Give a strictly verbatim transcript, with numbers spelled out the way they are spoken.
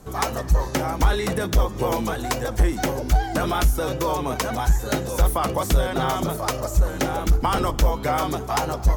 Mali the gogo, Mali the pay. The master goma, the master. Safa kwasa nama, mana kogama.